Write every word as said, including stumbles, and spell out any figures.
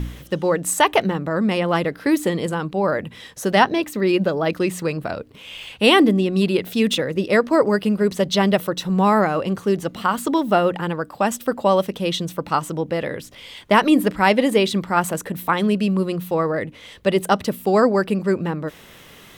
The board's second member, Mayalida Crewson, is on board, so that makes Reed the likely swing vote. And in the immediate future, the Airport Working Group's agenda for tomorrow includes a possible vote on a request for qualifications for possible bidders. That means the privatization process could finally be moving forward, but it's up to four working group members